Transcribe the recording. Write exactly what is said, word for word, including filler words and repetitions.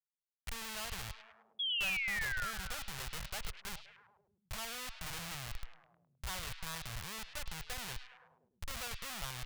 Power